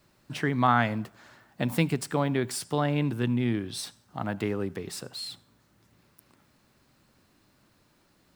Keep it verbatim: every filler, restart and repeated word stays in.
century mind and think it's going to explain the news on a daily basis.